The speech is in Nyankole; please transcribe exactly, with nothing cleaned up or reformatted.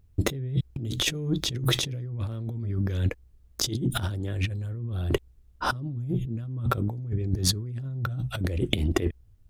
Entebbe nikyo kirikukirayo obuhangwa omu Uganda, kiri aha nyanja Nalubaale hamwe n'amaka g'omwebembezi w'eihanga agari Entebbe.